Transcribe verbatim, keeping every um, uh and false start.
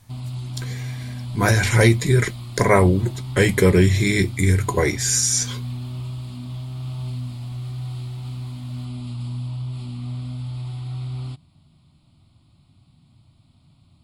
Mae rhaid i'r brawd ei gyrru hi i'r gwaith.